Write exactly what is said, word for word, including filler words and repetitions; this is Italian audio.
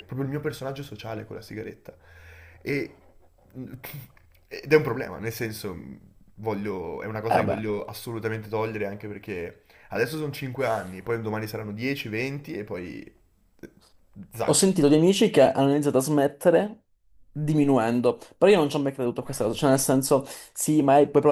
proprio il mio personaggio sociale con la sigaretta. E, ed è un problema, nel senso, voglio, è una cosa Eh che beh, voglio assolutamente togliere, anche perché adesso sono cinque anni, poi domani saranno dieci, venti e poi eh, ho zac. sentito di amici che hanno iniziato a smettere diminuendo, però io non ci ho mai creduto a questa cosa, cioè nel senso, sì, ma è- puoi